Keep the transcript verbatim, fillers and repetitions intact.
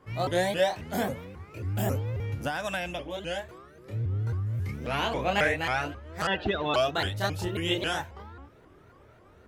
Ok. Giá con này em đọc luôn đấy. Giá của con này là hai triệu bảy trăm chín mươi nghìn nha.